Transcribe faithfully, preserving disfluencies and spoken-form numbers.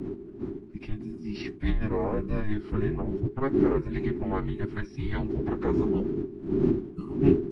Fiquei desesperada. Eu falei, não, vou pra casa. Liguei pra uma amiga e falei assim, eu não vou pra casa não.